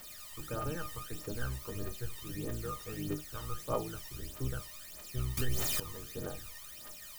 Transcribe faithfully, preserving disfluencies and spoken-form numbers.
Su carrera profesional comenzó escribiendo e ilustrando fábulas y lecturas simples y convencionales.